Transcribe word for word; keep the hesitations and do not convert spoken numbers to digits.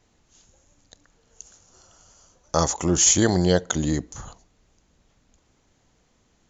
а включи мне клип